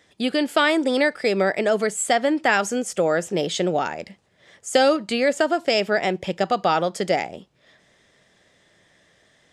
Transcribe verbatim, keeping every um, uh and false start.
You can find Leaner Creamer in over seven thousand stores nationwide. So do yourself a favor and pick up a bottle today.